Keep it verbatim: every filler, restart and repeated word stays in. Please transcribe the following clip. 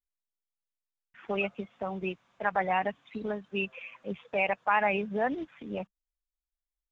foi a questão de trabalhar as filas de espera para exames, e